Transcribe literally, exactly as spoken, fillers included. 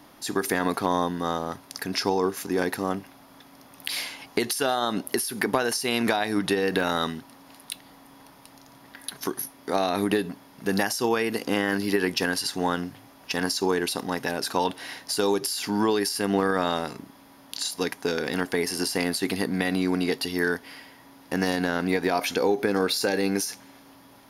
Super Famicom uh, controller for the Icon. It's um it's by the same guy who did um for, uh, who did the Nesoid, and he did a Genesis one, Genesoid or something like that it's called. So it's really similar. Uh, it's like the interface is the same, so you can hit menu when you get to here, and then um, you have the option to open or settings.